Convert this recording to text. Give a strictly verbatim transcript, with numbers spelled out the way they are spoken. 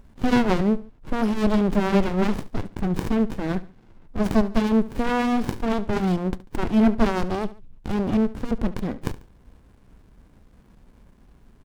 Palin, who had enjoyed a respite from censure, was again furiously blamed for inability and incompetence.